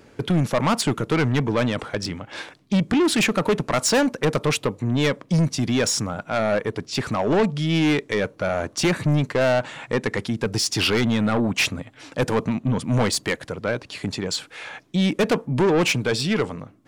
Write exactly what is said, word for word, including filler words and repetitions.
ту информацию, которая мне была необходима. И плюс еще какой-то процент – это то, что мне интересно. Это технологии, это техника, это какие-то достижения научные. Это вот ну, мой спектр, да, таких интересов. И это было очень дозировано.